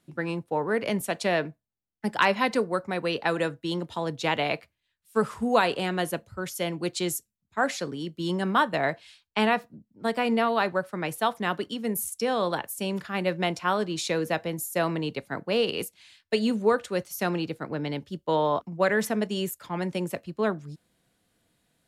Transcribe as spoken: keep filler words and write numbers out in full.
bringing forward in such a, like I've had to work my way out of being apologetic for who I am as a person, which is partially being a mother. And I've like, I know I work for myself now, but even still that same kind of mentality shows up in so many different ways. But you've worked with so many different women and people. What are some of these common things that people are re-